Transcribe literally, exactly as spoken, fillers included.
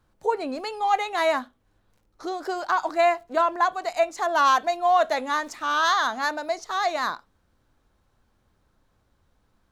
พูดอย่างนี้ไม่โง่ได้ไงอ่ะคือคืออ่ะโอเคยอมรับว่าตัวเองฉลาดไม่โง่แต่งานช้างานมันไม่ใช่อ่ะ